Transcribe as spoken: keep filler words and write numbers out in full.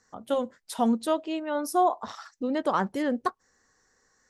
아, 좀 정적이면서 아, 눈에도 안 띄는 딱